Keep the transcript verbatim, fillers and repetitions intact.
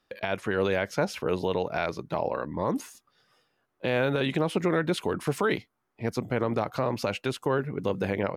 ad-free early access for as little as a dollar a month. And uh, you can also join our Discord for free. handsomepandom.com slash Discord. We'd love to hang out